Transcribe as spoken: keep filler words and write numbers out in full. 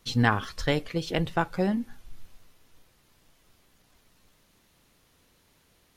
Nachträglich entwackeln?